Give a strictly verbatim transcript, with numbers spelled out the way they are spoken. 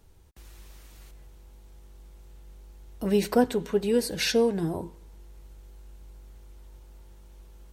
We've got to produce a show now.